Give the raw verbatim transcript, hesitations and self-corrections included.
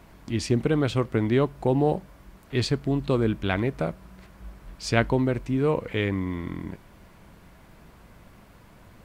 Y siempre me sorprendió cómo ese punto del planeta se ha convertido en,